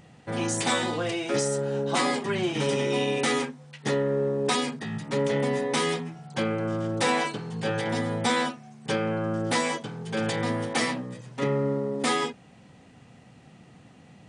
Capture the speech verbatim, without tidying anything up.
He's always hungry.